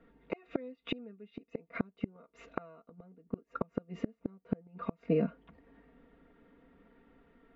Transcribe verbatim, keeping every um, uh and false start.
Airfares, gym memberships and car tune-ups are among the goods or services now turning costlier.